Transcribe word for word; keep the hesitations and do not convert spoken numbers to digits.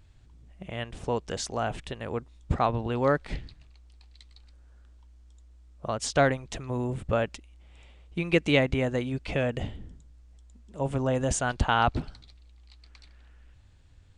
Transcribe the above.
and float this left, and it would probably work. Well, it's starting to move, but you can get the idea that you could overlay this on top.